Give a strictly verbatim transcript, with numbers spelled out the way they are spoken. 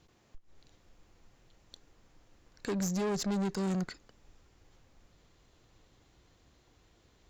как сделать мини танк